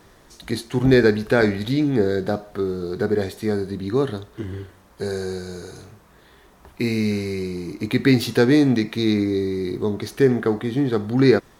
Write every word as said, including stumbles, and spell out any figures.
qu'est tourné d'habitat udin d'ap d'abera estigada de bigorra mm-hmm. uh, e, e que pensi també de que bon, que estem qualquesuns a voler